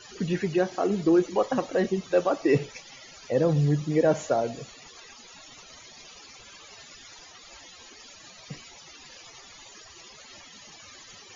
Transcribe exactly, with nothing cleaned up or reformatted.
tipo, dividia a sala em dois e botava pra gente debater. Era muito engraçado.